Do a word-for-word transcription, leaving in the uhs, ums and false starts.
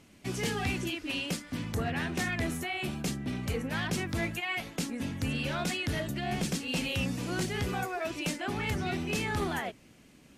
To A T P, what I'm trying to say is not to forget, you see only the good, eating foods with more protein, the way more feel like.